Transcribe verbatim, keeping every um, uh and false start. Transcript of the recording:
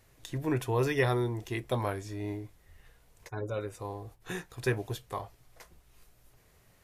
기분을 좋아지게 하는 게 있단 말이지. 달달해서 갑자기 먹고 싶다.